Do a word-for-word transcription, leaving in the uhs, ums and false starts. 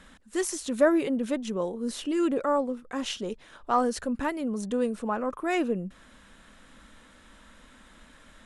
This is the very individual who slew the Earl of Ashley while his companion was doing for my Lord Craven.